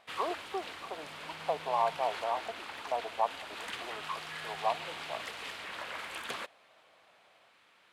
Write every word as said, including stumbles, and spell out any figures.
Roosters could take large over. I think it's made a run for it. Really couldn't still run this one.